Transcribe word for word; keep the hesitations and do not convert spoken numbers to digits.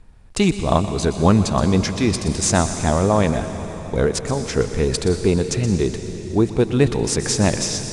Tea plant was at one time introduced into South Carolina, where its culture appears to have been attended with but little success.